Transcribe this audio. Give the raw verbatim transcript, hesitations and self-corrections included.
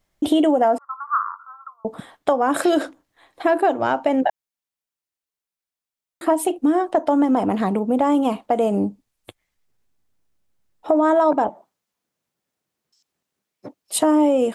ที่ดูแล้วจะต้องไปหาเครื่องดูแต่ว่าคือถ้าเกิดว่าเป็นแบบคลาสสิกมากแต่ตอนใหม่ๆมันหาดูไม่ได้ไงประเด็นเพราะว่าเราแบบใช่